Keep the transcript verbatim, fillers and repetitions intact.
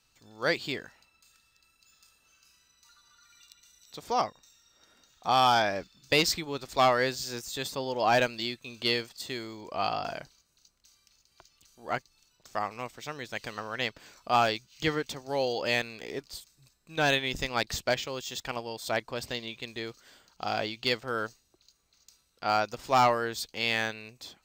right here. It's a flower. Uh, basically what the flower is, is it's just a little item that you can give to, uh, I, I don't know, for some reason I can't remember her name. Uh, give it to Roll, and it's not anything like special, it's just kind of a little side quest thing you can do. Uh, you give her, uh, the flowers, and,